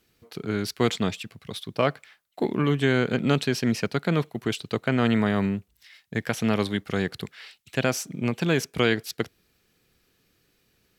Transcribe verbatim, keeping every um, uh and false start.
y, społeczności po prostu, tak? Ku- Ludzie, y, znaczy jest emisja tokenów, kupujesz te tokeny, oni mają y, kasę na rozwój projektu. I teraz na tyle jest projekt